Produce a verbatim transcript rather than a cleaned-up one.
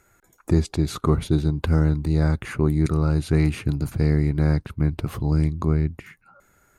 This discourse is in turn the actual utilization, the very enactment of language.